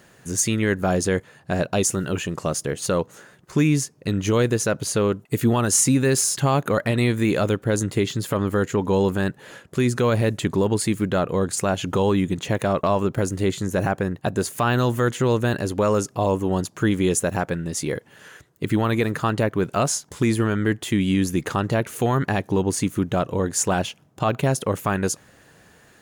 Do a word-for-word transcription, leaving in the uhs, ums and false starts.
the senior advisor at Iceland Ocean Cluster. So please enjoy this episode. If you want to see this talk or any of the other presentations from the Virtual Goal event, please go ahead to globalseafood.org slash goal. You can check out all of the presentations that happened at this final virtual event, as well as all of the ones previous that happened this year. If you want to get in contact with us, please remember to use the contact form at globalseafood.org slash podcast or find us